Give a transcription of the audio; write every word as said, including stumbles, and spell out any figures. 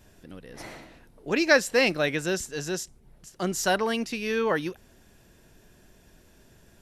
I know it is. What do you guys think? Like, is this is this unsettling to you? Are you